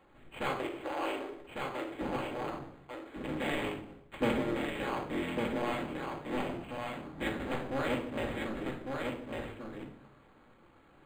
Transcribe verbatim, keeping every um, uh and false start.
shall be five, shall be twenty-one. Today, today shall be one, shall be one. It's a great mystery, great mystery.